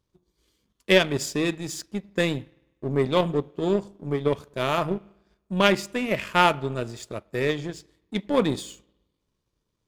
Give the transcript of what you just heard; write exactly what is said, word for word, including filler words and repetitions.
É a Mercedes que tem o melhor motor, o melhor carro, mas tem errado nas estratégias e, por isso,